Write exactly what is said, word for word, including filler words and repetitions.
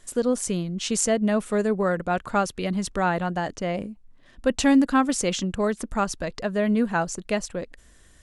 little scene, she said no further word about Crosby and his bride on that day, but turned the conversation towards the prospect of their new house at Guestwick.